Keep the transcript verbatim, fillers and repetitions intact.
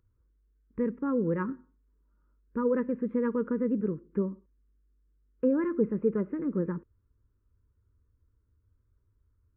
Per paura? Paura che succeda qualcosa di brutto? E ora questa situazione cosa?